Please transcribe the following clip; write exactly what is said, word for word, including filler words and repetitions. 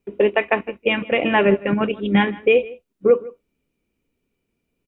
se expresa casi siempre en la versión original de Brooks.